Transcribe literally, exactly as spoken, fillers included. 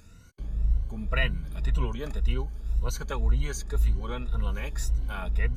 Comprèn, a títol orientatiu, les categories que figuren en l'annex a aquest